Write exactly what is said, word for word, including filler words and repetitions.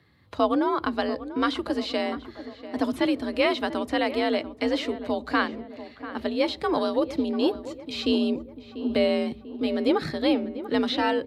פורנו, אבל משהו כזה שאתה רוצה להתרגש ואתה רוצה להגיע לאיזשהו פורקן. אבל יש גם עוררות מינית שהיא במימדים אחרים. למשל,